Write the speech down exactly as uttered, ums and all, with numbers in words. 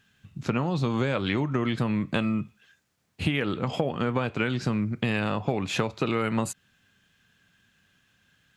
För den var så välgjord och liksom en hel, vad heter det, liksom eh, whole shot eller vad man